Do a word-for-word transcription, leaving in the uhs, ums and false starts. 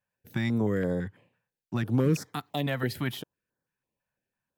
thing where, like most, I, I never switched.